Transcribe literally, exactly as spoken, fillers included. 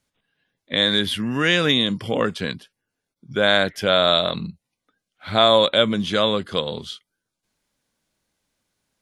And it's really important that um, how evangelicals